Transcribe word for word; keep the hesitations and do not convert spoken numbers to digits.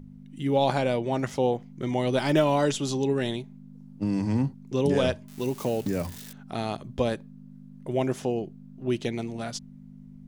you all had a wonderful Memorial Day. I know ours was a little rainy, mm-hmm. a little yeah. wet, a little cold. Yeah. Uh, but a wonderful weekend nonetheless.